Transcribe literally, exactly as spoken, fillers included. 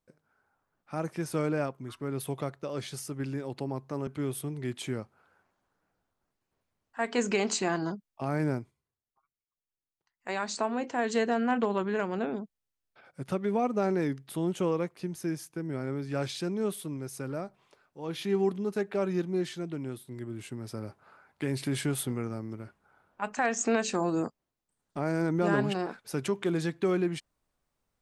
Herkes öyle yapmış. Böyle sokakta aşısı bildiğin otomattan yapıyorsun, geçiyor. Herkes genç yani. Aynen. Ya yaşlanmayı tercih edenler de olabilir ama değil mi? E tabii var da hani sonuç olarak kimse istemiyor. Hani biz yaşlanıyorsun mesela. O aşıyı vurduğunda tekrar yirmi yaşına dönüyorsun gibi düşün mesela. Gençleşiyorsun birdenbire. Ha tersine şey oluyor. Aynen bir anda bu. Yani Mesela çok gelecekte öyle bir şey.